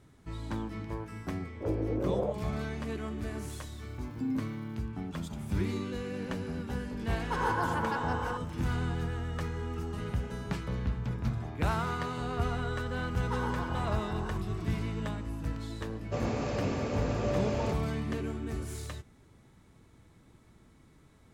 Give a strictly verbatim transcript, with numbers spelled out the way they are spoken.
No more hit or miss, just a free living natural kind. God, I never loved to be like this. No more hit or miss.